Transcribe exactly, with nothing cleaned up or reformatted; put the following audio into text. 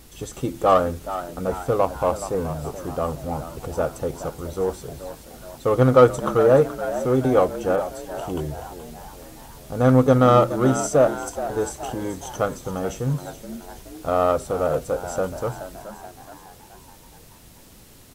just keep going, and they fill up our scene, which we don't want because that takes up resources. So we're going to go to create three D object cube, and then we're going to reset this cube's transformations uh, so that it's at the center.